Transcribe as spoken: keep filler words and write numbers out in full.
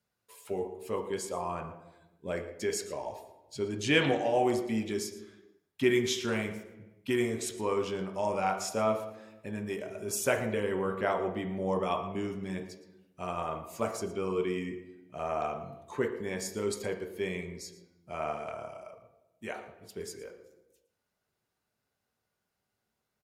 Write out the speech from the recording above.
for, focused on like disc golf. So the gym will always be just getting strength, getting explosion, all that stuff. And then the, the secondary workout will be more about movement, um, flexibility, um, quickness, those type of things. Uh, yeah, that's basically it.